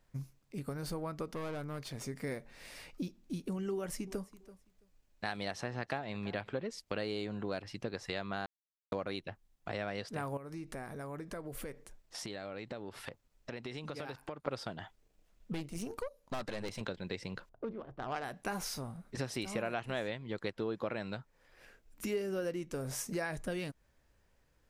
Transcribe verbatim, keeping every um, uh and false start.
Y con eso aguanto toda la noche, así que... ¿Y, y un lugarcito? Nada, mira, ¿sabes acá en Miraflores? Por ahí hay un lugarcito que se llama La Gordita. Vaya, vaya usted. La Gordita, la Gordita Buffet. Sí, la Gordita Buffet. treinta y cinco ya. soles por persona. ¿veinticinco? No, treinta y cinco, treinta y cinco. Uy, está baratazo. Eso sí, cierra a las nueve, yo que tú voy corriendo. diez dolaritos, ya está bien.